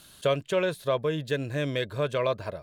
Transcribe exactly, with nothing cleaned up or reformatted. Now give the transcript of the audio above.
ଚଞ୍ଚଳେ ସ୍ରବଇ ଯେହ୍ନେ ମେଘ ଜଳଧାର ।